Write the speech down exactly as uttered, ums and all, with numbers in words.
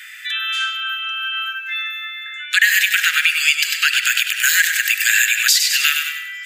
Pada hari pertama minggu itu, pagi-pagi benar ketika hari masih gelap,